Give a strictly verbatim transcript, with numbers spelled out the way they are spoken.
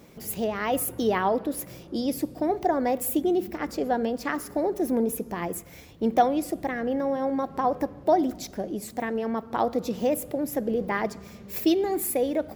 reais e altos, e isso compromete significativamente as contas municipais. Então, isso para mim não é uma pauta política, isso para mim é uma pauta de responsabilidade financeira